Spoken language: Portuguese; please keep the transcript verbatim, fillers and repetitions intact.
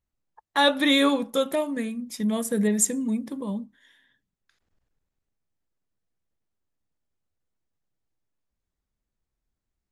Abriu totalmente. Nossa, deve ser muito bom.